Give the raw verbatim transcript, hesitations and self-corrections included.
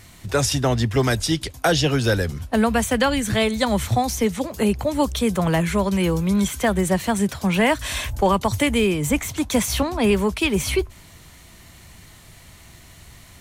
Incident diplomatique à Jérusalem. L'ambassadeur israélien en France est convoqué dans la journée au ministère des Affaires étrangères pour apporter des explications et évoquer les suites